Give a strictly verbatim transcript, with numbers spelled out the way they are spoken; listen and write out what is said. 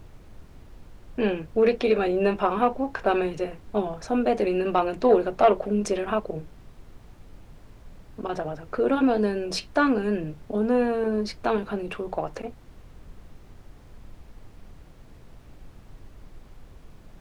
응, 우리끼리만 있는 방 하고, 그 다음에 이제, 어, 선배들 있는 방은 또 우리가 따로 공지를 하고. 맞아, 맞아. 그러면은 식당은 어느 식당을 가는 게 좋을 것 같아?